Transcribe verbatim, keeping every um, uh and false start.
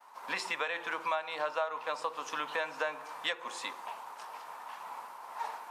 لیستی بەرەی تورکمانی هەزار و پێنج سەد و چل و پێنج دەنگ یەک کورسی